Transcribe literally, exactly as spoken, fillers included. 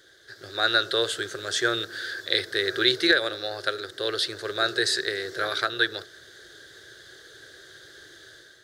Nos mandan toda su información este, turística y bueno, vamos a estar los, todos los informantes eh, trabajando y mostrando.